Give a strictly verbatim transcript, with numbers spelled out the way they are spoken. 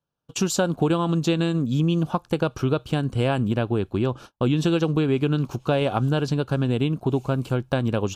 출산 고령화 문제는 이민 확대가 불가피한 대안이라고 했고요. 어, 윤석열 정부의 외교는 국가의 앞날을 생각하며 내린 고독한 결단이라고